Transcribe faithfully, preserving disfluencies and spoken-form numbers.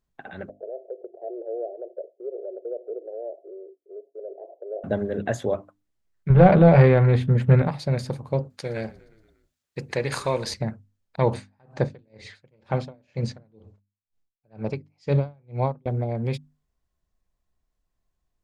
انا بس هل هو عمل تأثير ولا تقدر تقول ان هو مش من الأحسن، لا ده من الأسوأ؟ لا لا، هي مش مش من أحسن الصفقات آه، في التاريخ خالص يعني، أو في- حتى في العش- في الخمسة وعشرين سنة دول. لما تيجي تحسبها، نيمار لما مشي